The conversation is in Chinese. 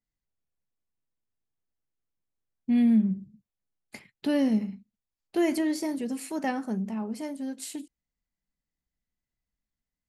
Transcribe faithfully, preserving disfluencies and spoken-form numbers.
嗯，对，对，就是现在觉得负担很大。我现在觉得吃